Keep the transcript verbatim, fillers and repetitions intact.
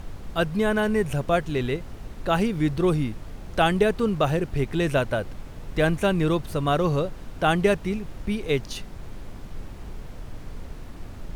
अज्ञानाने झपाटलेले काही विद्रोही तांड्यातून बाहेर फेकले जातात, त्यांचा निरोप समारोह तांड्यातील पी.एच.